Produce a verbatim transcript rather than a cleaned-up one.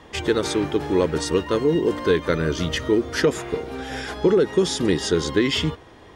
Ještě na soutoku Labe s Vltavou obtékané říčkou Pšovkou. Podle Kosmy se zdejší